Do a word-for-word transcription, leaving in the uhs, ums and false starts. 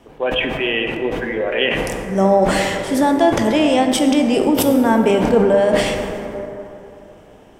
What should be go through your head? No, Susan, the Tari and Chundi, the Uzum Nambe Gubler.